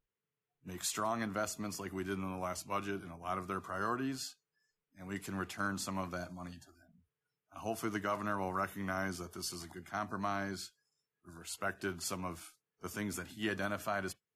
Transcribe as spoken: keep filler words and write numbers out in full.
make strong investments like we did in the last budget in a lot of their priorities, and we can return some of that money to them. Uh, hopefully the governor will recognize that this is a good compromise. We've respected some of the things that he identified as